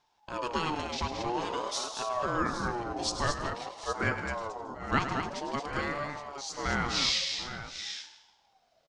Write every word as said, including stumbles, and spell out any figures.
Slash.